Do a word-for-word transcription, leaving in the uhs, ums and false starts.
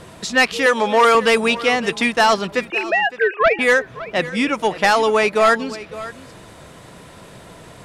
This next year, Memorial Day weekend, the two thousand fifteen here at beautiful Callaway Gardens.